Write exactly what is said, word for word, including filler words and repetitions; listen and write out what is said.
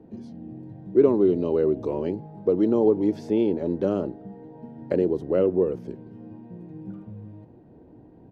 We don't really know where we're going, but we know what we've seen and done, and it was well worth it.